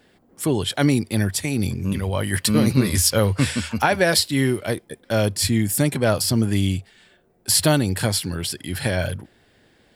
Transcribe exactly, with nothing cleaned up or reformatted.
foolish. I mean, entertaining, you know, while you're doing mm-hmm. these. So I've asked you uh, to think about some of the stunning customers that you've had.